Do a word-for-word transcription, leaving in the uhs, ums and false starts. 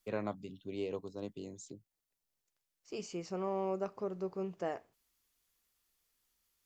era un avventuriero, cosa ne pensi? Sì, sì, sono d'accordo con te.